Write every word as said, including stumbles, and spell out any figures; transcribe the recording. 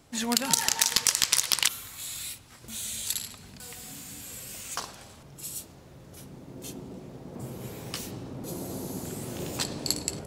Laissez-moi là.